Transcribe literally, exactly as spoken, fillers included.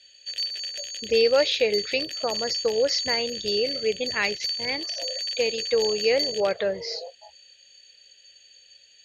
They were sheltering from a source nine gale within Iceland's territorial waters.